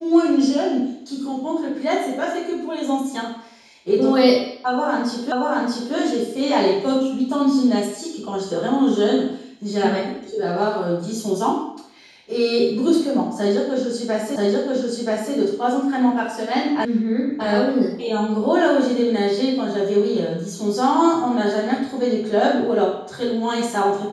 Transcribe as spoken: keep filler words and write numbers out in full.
moins une jeune qui comprend que le pilates, c'est pas fait que pour les anciens. Et donc, ouais. avoir un petit peu, avoir un petit peu, j'ai fait à l'époque huit ans de gymnastique quand j'étais vraiment jeune. J'ai arrêté, je vais avoir dix onze ans. Et brusquement, ça veut dire que je suis passée, ça veut dire que je suis passée de trois entraînements par semaine à, mm-hmm. euh, oui. Et en gros, là où j'ai déménagé, quand j'avais oui, dix onze ans, on n'a jamais retrouvé de club, ou alors très loin et ça rentrait